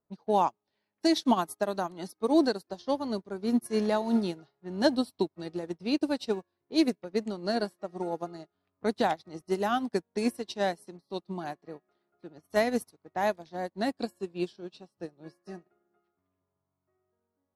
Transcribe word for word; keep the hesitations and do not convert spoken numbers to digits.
Хуа. Цей шмат стародавньої споруди розташований у провінції Ляонін. Він недоступний для відвідувачів і, відповідно, не реставрований. Протяжність ділянки – тисяча сімсот метрів. Цю місцевість у Китаї вважають найкрасивішою частиною стіни.